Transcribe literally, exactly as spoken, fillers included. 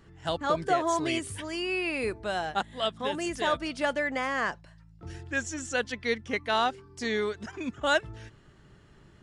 help, help them get sleep. Help the homies sleep. I love this Homies tip. Help each other nap. This is such a good kickoff to the month.